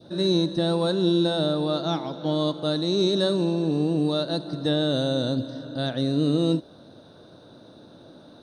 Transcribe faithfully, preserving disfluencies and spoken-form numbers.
الذي تولى وأعطى قليلا وأكدى أعند